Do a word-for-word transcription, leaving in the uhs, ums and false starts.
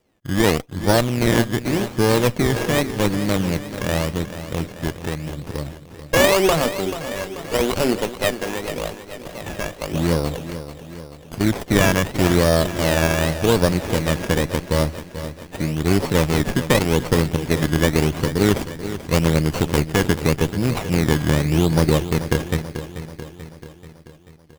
Jó, van még fölvetésed, vagy nem lesz egy, egy-két kommentre? Ó, mehetünk. Ennyit akartam még Jó. Krisztián azt írja, hol van itt a nagy szeretet a című részre, hogy szuper volt, szerintem ez a legerősebb rész, remélem, hogy sokáig szeretetletek, nincs még egy olyan jó magyar köttetek.